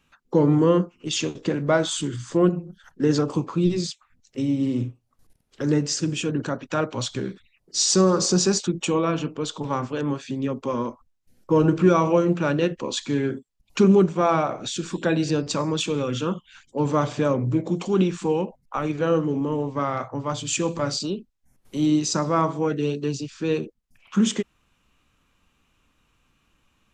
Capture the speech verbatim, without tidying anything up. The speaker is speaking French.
comment et sur quelle base se fondent les entreprises et les distributeurs de capital, parce que sans, sans ces structures-là, je pense qu'on va vraiment finir par, par ne plus avoir une planète parce que tout le monde va se focaliser entièrement sur l'argent. On va faire beaucoup trop d'efforts. Arrivé à un moment, on va, on va se surpasser et ça va avoir des, des effets plus que